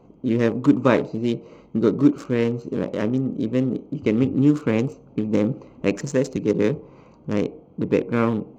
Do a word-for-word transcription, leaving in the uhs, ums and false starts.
You have good vibes, you see. You got good friends, like I mean, even you can make new friends with them, exercise together, like the background